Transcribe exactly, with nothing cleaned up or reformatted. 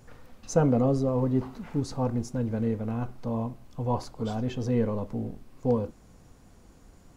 Szemben azzal, hogy itt húsz-harminc-negyven éven át a, a vaszkuláris, az ér alapú volt.